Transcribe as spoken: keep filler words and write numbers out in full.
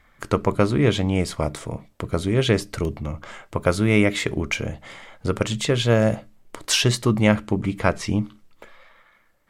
kto pokazuje, że nie jest łatwo, pokazuje, że jest trudno, pokazuje, jak się uczy. Zobaczycie, że po trzystu dniach publikacji